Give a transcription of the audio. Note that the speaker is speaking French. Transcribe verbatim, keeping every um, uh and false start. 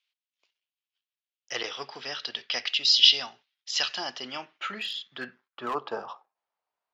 Elle est recouverte de cactus géants, certains atteignant plus de de hauteur.